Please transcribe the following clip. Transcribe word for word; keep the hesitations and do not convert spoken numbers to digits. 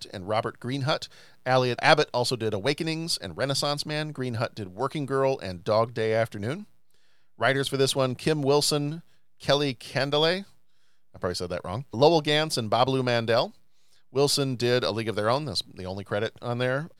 and Robert Greenhut. Elliot Abbott also did Awakenings and Renaissance Man. Greenhut did Working Girl and Dog Day Afternoon. Writers for this one, Kim Wilson, Kelly Candelay. I probably said that wrong. Lowell Gantz and Babalu Mandel. Wilson did A League of Their Own. That's the only credit on there.